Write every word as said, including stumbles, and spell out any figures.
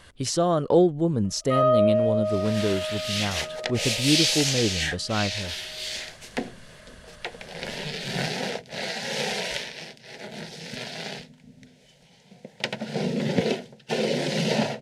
He saw an old woman standing in one of the windows looking out, with a beautiful maiden beside her.